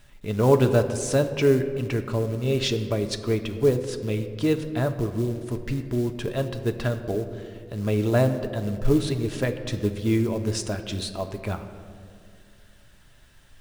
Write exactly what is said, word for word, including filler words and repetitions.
in order that the center intercolumniation by its greater width may give ample room for people to enter the temple and may lend an imposing effect to the view of the statues of the god.